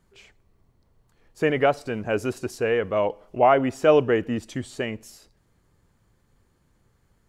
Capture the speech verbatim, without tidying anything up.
Saint Augustine has this to say about why we celebrate these two saints.